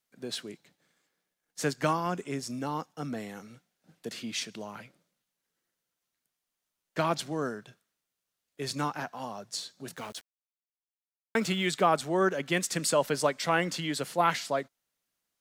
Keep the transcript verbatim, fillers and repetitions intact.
this week. It says, God is not a man that he should lie. God's word is not at odds with God's word. Trying to use God's word against himself is like trying to use a flashlight